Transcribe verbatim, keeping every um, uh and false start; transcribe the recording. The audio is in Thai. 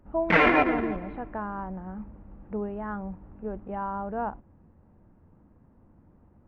พรุ่งนี้จะถึงราชการนะดูหรือยังหยุดยาวด้วย